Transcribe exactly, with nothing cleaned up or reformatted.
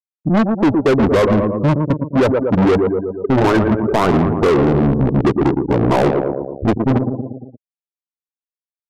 especializado em psiquiatria, com mais de quarenta anos de depressão.